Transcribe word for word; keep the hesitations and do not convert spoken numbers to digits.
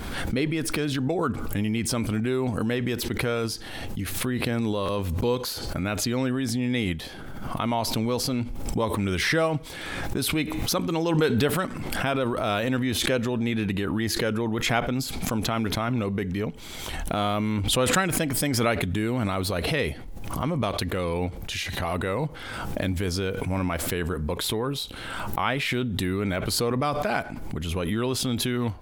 Maybe it's because you're bored and you need something to do, or maybe it's because you freaking love books and that's the only reason you need. I'm Austin Wilson. Welcome to the show. This week, something a little bit different. Had an uh, interview scheduled, needed to get rescheduled, which happens from time to time, no big deal. Um, so I was trying to think of things that I could do, and I was like, hey, I'm about to go to Chicago and visit one of my favorite bookstores. I should do an episode about that, which is what you're listening to